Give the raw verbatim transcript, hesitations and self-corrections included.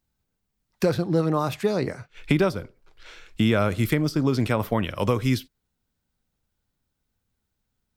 doesn't live in Australia. He doesn't. He uh, he famously lives in California, although he's